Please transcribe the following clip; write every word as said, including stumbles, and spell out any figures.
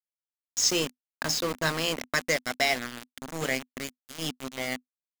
Sì, assolutamente. A parte, vabbè, la natura è incredibile.